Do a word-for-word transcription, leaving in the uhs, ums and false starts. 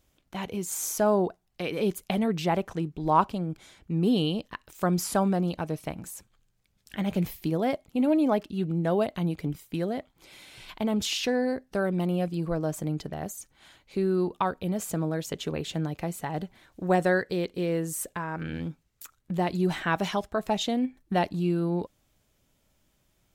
that is so, it's energetically blocking me from so many other things. And I can feel it. You know, when you like, you know it and you can feel it. And I'm sure there are many of you who are listening to this who are in a similar situation, like I said, whether it is um, that you have a health profession that you